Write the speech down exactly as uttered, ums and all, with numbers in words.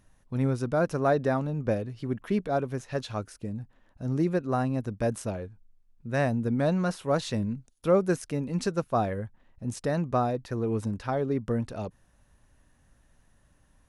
When he was about to lie down in bed, he would creep out of his hedgehog skin and leave it lying at the bedside. Then the men must rush in, throw the skin into the fire, and stand by till it was entirely burnt up.